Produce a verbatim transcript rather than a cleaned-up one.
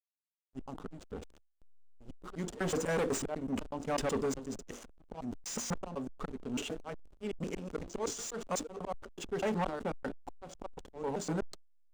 Eucharist. Eucharistic council is some of the critical mission. I need to be in the source of our Christian heart.